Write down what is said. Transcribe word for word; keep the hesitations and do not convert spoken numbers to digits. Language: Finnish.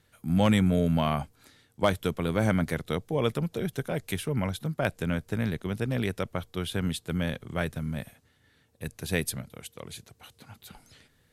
moni muu maa vaihtoi paljon vähemmän kertoja puolelta, mutta yhtä kaikki suomalaiset on päättänyt, että neljäkymmentäneljä tapahtui se, mistä me väitämme, että seitsemäntoista olisi tapahtunut.